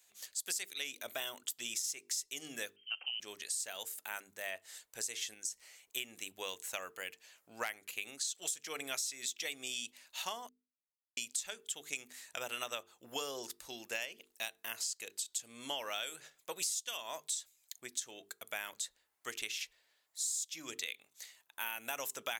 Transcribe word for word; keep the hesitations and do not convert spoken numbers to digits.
specifically about the six in the George itself and their positions in the World Thoroughbred rankings. Also joining us is Jamie Hart, the Tote, talking about another World Pool Day at Ascot tomorrow. But we start with talk about British stewarding, and that off the back